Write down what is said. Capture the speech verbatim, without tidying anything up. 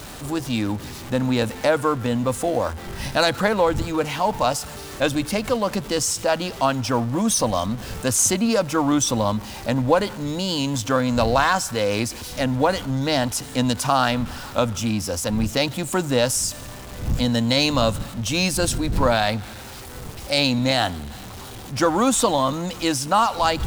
with you than we have ever been before. And I pray, Lord, that you would help us as we take a look at this study on Jerusalem, the city of Jerusalem, and what it means during the last days and what it meant in the time of Jesus. And we thank you for this. In the name of Jesus we pray, amen. Jerusalem is not like